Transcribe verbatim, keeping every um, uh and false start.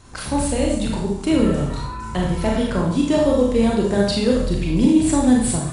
française du groupe Théolore, un des fabricants leaders européens de peinture depuis mille huit cent vingt-cinq.